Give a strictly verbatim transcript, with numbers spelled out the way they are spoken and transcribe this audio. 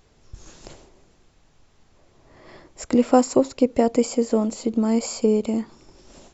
склифосовский пятый сезон седьмая серия